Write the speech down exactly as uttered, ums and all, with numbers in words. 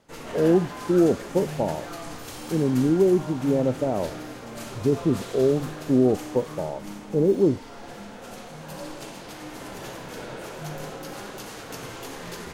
old school football in a new age of the N F L. This is old school football. And it was